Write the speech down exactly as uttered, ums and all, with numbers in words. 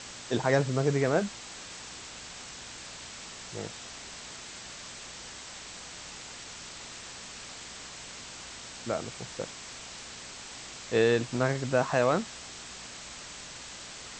الحاجة اللي في دماغك دي جماد؟ ماشي. لا مش مفترس. اللي في دماغك ده حيوان؟